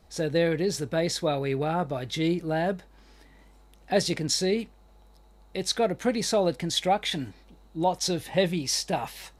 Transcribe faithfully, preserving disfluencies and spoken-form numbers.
So there it is, the bass Wah Wee Wah by G Lab. As you can see, it's got a pretty solid construction, lots of heavy stuff.